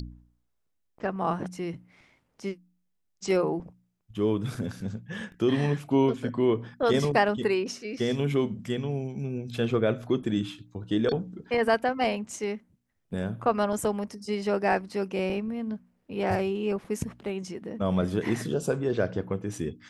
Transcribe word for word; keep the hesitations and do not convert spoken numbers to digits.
Com a morte de Joe. Joe. Todo mundo ficou, ficou. Quem Todos não, ficaram quem, quem tristes. não, jog, quem não, não tinha jogado ficou triste, porque ele é o, Exatamente. né? Como eu não sou muito de jogar videogame, n- e aí eu fui surpreendida. Não, mas já- isso eu já sabia já que ia acontecer.